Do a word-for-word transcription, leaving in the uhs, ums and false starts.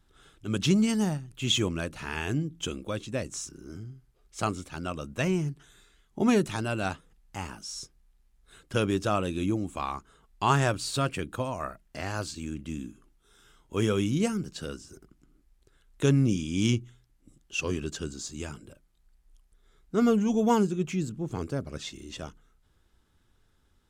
那么今天呢，继续我们来谈准关系代词。上次谈到了 then， 我们也谈到了 as， 特别造了一个用法 I have such a car as you do， 我有一样的车子，跟你所有的车子是一样的。那么如果忘了这个句子，不妨再把它写一下。